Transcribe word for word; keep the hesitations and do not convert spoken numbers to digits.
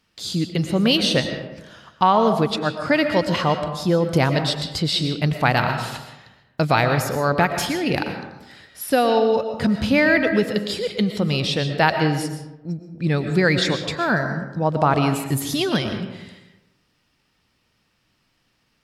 cute inflammation, all of which are critical to help heal damaged tissue and fight off a virus or a bacteria. So compared with acute inflammation that is, you know, very short term while the body is, is healing,